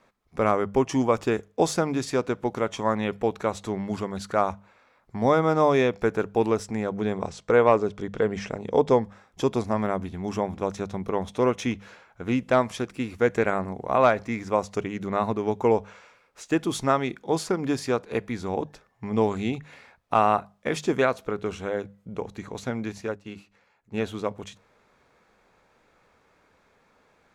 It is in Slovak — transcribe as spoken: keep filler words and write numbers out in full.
Práve počúvate osemdesiate pokračovanie podcastu Mužom bodka es ká. Moje meno je Peter Podlesný a budem vás prevádzať pri premýšľaní o tom, čo to znamená byť mužom v dvadsiatom prvom storočí. Vítam všetkých veteránov, ale aj tých z vás, ktorí idú náhodou okolo. Ste tu s nami osemdesiat epizód, mnohí, a ešte viac, pretože do tých osemdesiat nie sú započítané